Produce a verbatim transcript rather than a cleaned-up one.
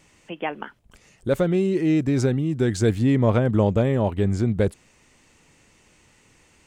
également. La famille et des amis de Xavier Morin-Blondin ont organisé une battue